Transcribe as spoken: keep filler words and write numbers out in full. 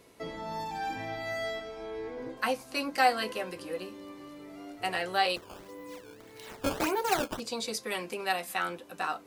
I think I like ambiguity, and I like... The thing that I like teaching Shakespeare, and the thing that I found about